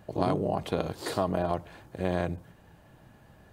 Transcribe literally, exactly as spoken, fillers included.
I want to come out and